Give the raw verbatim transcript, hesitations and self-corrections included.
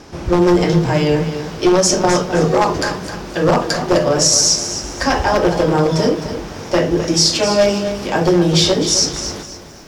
Roman Empire. It was about a rock, a rock that was cut out of the mountain that would destroy the other nations.